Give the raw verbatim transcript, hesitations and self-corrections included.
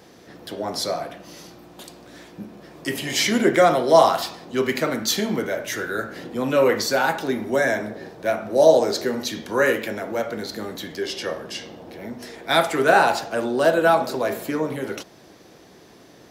to one side. If you shoot a gun a lot, you'll become in tune with that trigger. You'll know exactly when that wall is going to break and that weapon is going to discharge. Okay? After that, I let it out until I feel and hear the